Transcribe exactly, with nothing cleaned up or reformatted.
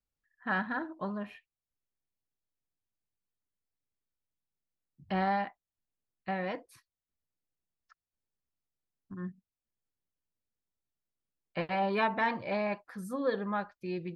Hı hı, olur. Ee, evet. Hı. Ee, ya ben e, Kızılırmak diye bir